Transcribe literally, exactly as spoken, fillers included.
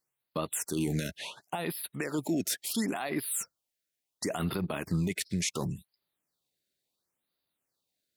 bat der Junge. Eis wäre gut, viel Eis. Die anderen beiden nickten stumm.